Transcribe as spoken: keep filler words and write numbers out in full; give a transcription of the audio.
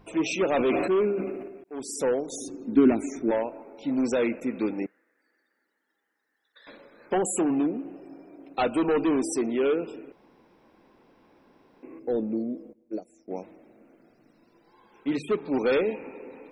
réfléchir avec eux au sens de la foi qui nous a été donnée. Pensons-nous à demander au Seigneur en nous la foi? Il se pourrait